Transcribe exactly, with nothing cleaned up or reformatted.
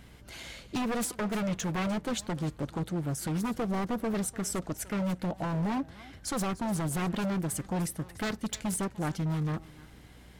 И врз ограничувањата што ги подготвува сојузната влада во врска со коцкањето онлайн со закон за забрана да се користат картички за плаќање на